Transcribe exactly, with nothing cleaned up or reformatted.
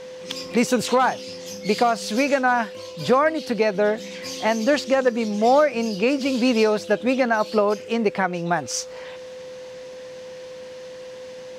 Please subscribe because we're gonna journey together and there's gonna be more engaging videos that we're gonna upload in the coming months.